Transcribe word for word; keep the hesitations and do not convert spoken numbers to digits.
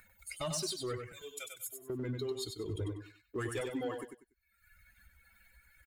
Classes were held at the former Mendoza building, where young Morgan